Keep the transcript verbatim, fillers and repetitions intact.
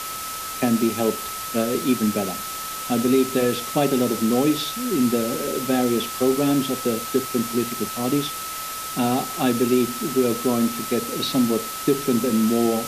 can be helped uh, even better. I believe there's quite a lot of noise in the various programs of the different political parties. Uh, I believe we are going to get a somewhat different and more